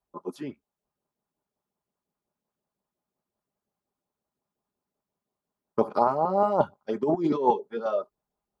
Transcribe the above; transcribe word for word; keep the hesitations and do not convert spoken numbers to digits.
뭐지? 벽 아. 아니 너무 이거 내가